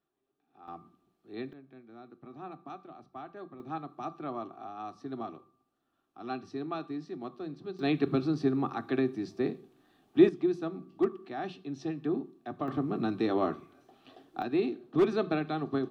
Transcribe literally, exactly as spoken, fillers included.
ఏంటంటే దాంట్లో ప్రధాన పాత్ర ఆ స్పాటే ఒక ప్రధాన పాత్ర వాళ్ళ ఆ సినిమాలో. అలాంటి సినిమా తీసి మొత్తం ఇన్స్పెక్ట్ నైంటీ పర్సెంట్ సినిమా అక్కడే తీస్తే please give some good cash incentive apart from Nandi award. అది టూరిజం పెరగడానికి ఉపయోగ